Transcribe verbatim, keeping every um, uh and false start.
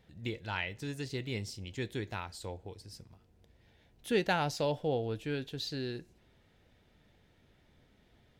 来就是这些练习，你觉得最大的收获是什么？最大的收获我觉得就是